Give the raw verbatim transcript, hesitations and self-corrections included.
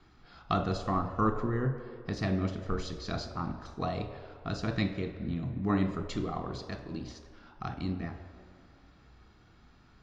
uh, thus far in her career, has had most of her success on clay. Uh, so I think it, you know, we're in for two hours at least uh, in Bath.